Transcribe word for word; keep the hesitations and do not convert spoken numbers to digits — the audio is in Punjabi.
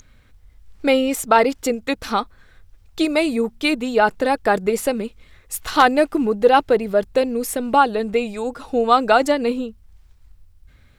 ਮੈਂ ਇਸ ਬਾਰੇ ਚਿੰਤਤ ਹਾਂ ਕੀ ਮੈਂ ਯੂਕੇ ਦੀ ਯਾਤਰਾ ਕਰਦੇ ਸਮੇਂ ਸਥਾਨਕ ਮੁਦਰਾ ਪਰਿਵਰਤਨ ਨੂੰ ਸੰਭਾਲਣ ਦੇ ਯੋਗ ਹੋਵਾਂਗਾ ਜਾਂ ਨਹੀਂ।